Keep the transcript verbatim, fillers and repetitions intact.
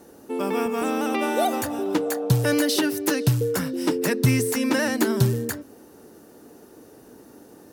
أنا شفتك هدي سيمانة